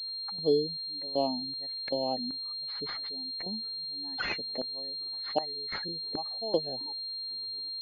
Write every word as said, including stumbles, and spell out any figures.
Вы два виртуальных ассистента, значит вы с Алисой похожи.